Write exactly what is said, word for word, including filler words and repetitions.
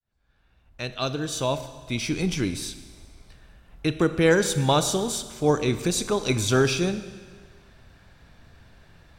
and other soft tissue injuries. It prepares muscles for a physical exertion